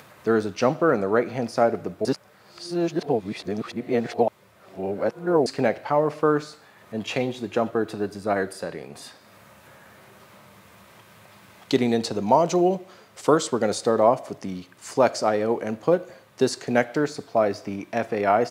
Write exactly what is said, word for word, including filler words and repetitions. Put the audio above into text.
There is a jumper on the right hand side of the board. Disconnect power first and change the jumper to the desired settings. Getting into the module, first we're going to start off with the Flex I O input. This connector supplies the F A I